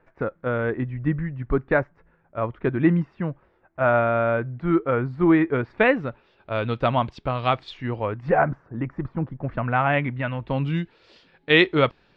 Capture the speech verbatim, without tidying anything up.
euh, et du début du podcast, euh, en tout cas de l'émission euh, de euh, Zoé euh, Sfez, euh, notamment un petit paragraphe sur euh, Diams, l'exception qui confirme la règle, bien entendu. Et euh,